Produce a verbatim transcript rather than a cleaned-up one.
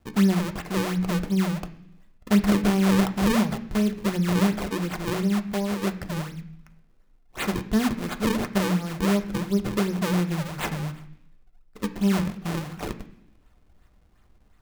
Note screen continued. Enter dial the audio played for the minute it was waiting for would come. Suspense was reached by an ordeal for which he was relieving himself. It came at last.